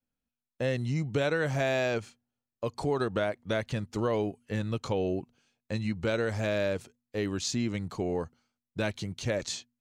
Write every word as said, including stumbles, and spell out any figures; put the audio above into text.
And you better have a quarterback that can throw in the cold, and you better have a receiving core that can catch